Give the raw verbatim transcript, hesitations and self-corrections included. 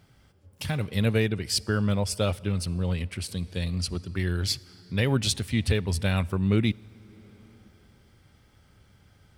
kind of innovative, experimental stuff, doing some really interesting things with the beers. And they were just a few tables down from Moody.